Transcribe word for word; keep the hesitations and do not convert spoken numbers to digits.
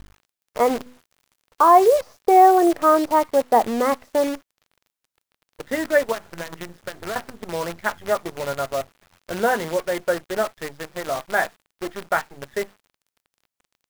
And are you still in contact with that Maxim? The two Great Western engines spent the rest of the morning catching up with one another and learning what they'd both been up to since they last met, which was back in the fifties.